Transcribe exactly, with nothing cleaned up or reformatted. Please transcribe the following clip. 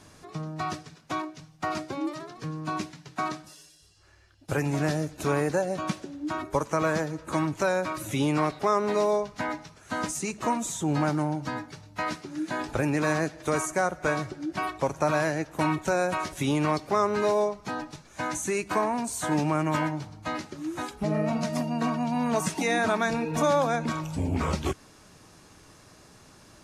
Prendi le tue idee, portale con te fino a quando si consumano. Prendi le tue scarpe, portale con te fino a quando si consumano. Mm, lo schieramento è una